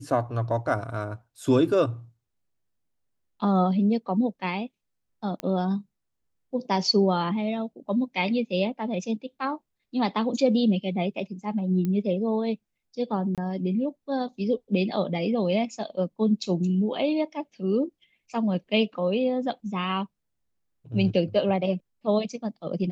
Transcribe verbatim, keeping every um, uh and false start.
Resort nó có cả à, suối cơ. Ờ, hình như có một cái ở ở khu Tà Xùa hay đâu cũng có một cái như thế, tao thấy trên TikTok. Nhưng mà tao cũng chưa đi mấy cái đấy, tại thực ra mày nhìn như thế thôi, chứ còn ờ, đến lúc ờ, ví dụ đến ở đấy rồi ấy, sợ côn trùng muỗi các thứ, xong rồi cây cối rậm rạp, mình Ừ. tưởng tượng là đẹp thôi chứ còn ở thì